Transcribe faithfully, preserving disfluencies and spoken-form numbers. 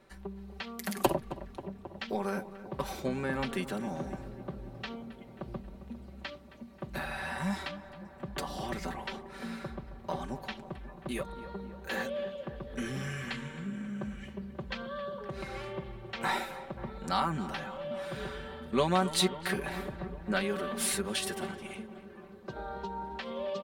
俺本命なんていたの？えー、誰だろう？あの子？いや、え、うーん。なんだよ、ロマンチックな夜を過ごしてたのに。